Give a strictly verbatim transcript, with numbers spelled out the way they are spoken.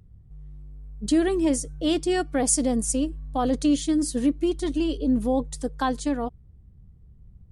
During his eight-year presidency, politicians repeatedly invoked the culture of